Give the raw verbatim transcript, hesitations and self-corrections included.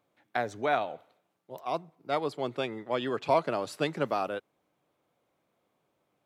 as well. Well, I'll, that was one thing. While you were talking, I was thinking about it.